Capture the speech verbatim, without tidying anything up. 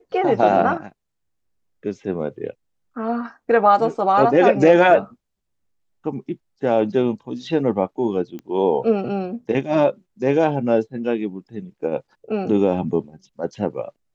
십 개를 준다? 글쎄 말이야. 아, 그래, 맞았어. 어, 내가 내가 마라탕이었어. 그럼 입, 자 이제 포지션을 바꿔가지고 응, 응, 내가 내가 하나 생각해 볼 테니까 응. 너가 한번 맞, 맞춰봐.